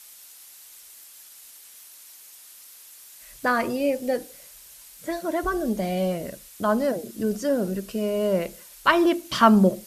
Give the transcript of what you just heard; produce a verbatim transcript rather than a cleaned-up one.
나 이, 근데 생각을 해봤는데 나는 요즘 이렇게 빨리 밥 먹고